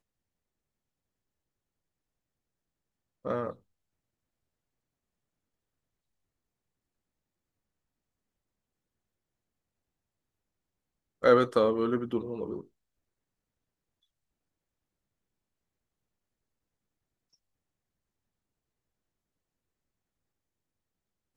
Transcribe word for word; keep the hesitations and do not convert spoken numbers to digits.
Ha, evet abi, öyle bir durum olabilir.